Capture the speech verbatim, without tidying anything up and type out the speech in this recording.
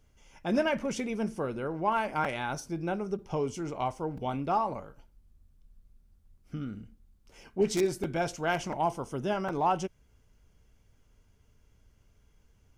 And then I push it even further. Why, I ask, did none of the posers offer one dollar? Hmm. Which is the best rational offer for them and logic?